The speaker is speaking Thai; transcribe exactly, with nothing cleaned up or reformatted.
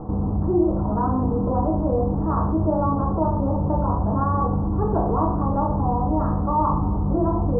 คลินิกของเรามีตัวให้เทสค่ะพี่เจลองรับตัวเทสไปก่อนก็ได้ถ้าเกิดว่าใช้แล้วแพ้เนี่ยก็ไม่ต้องซื้อ